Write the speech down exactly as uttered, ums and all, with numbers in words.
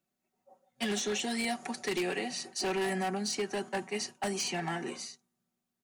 En los ocho días posteriores se ordenaron siete ataques adicionales.